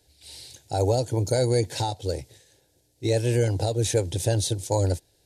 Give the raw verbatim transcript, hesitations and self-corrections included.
I welcome Gregory Copley, the editor and publisher of Defense and Foreign Affairs.